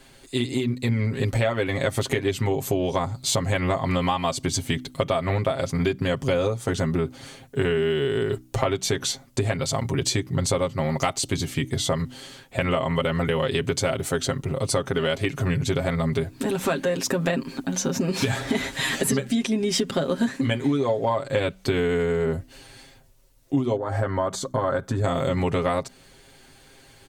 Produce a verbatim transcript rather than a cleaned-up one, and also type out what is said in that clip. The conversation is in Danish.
en, en, en pærevælling af forskellige små fora, som handler om noget meget, meget specifikt. Og der er nogen, der er sådan lidt mere brede, for eksempel øh, politics, det handler så om politik, men så er der nogle ret specifikke, som handler om, hvordan man laver æbletærte, for eksempel. Og så kan det være et helt community, der handler om det. Eller folk, der elsker vand, altså sådan. Ja. altså men, virkelig nichepræget. Men udover at, øh, udover at have mods, og at de her moderat